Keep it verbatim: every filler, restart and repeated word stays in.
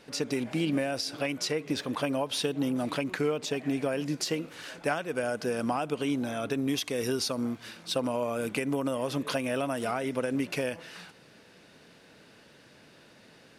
Til at dele bil med os rent teknisk omkring opsætningen, omkring køreteknik og alle de ting. Der har det været meget berigende, og den nysgerrighed, som, som er genvundet også omkring Allan og jeg, i hvordan vi kan